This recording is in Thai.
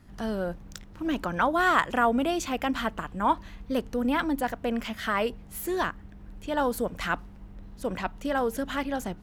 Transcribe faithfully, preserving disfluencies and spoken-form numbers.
เออพูดใหม่ก่อนเนาะว่าเราไม่ได้ใช้การผ่าตัดเนาะเหล็กตัวเนี้ยมันจะเป็นคล้ายๆเสื้อที่เราสวมทับสวมทับที่เราเสื้อผ้าที่เราใส่